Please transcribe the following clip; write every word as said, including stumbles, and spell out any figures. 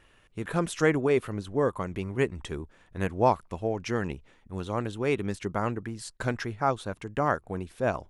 He had come straight away from his work on being written to, and had walked the whole journey, and was on his way to Mister Bounderby's country house after dark when he fell.